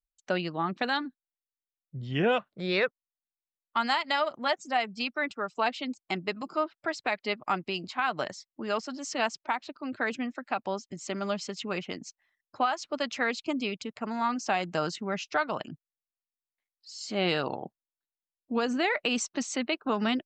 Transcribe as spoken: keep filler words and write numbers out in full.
though you long for them? Yep. Yep. On that note, let's dive deeper into reflections and biblical perspective on being childless. We also discuss practical encouragement for couples in similar situations, plus what the church can do to come alongside those who are struggling. So, was there a specific moment